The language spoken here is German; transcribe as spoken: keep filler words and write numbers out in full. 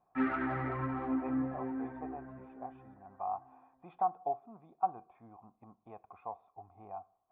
Relativ erschienen war. Sie stand offen wie alle Türen im Erdgeschoss umher.